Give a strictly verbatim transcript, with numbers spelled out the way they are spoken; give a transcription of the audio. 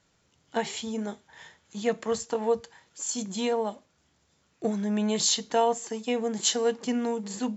афина я просто вот сидела он у меня считался я его начала тянуть зубами